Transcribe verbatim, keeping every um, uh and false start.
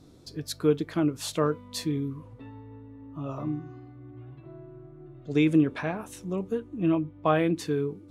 It's good to kind of start to um, believe in your path a little bit, you know, buy into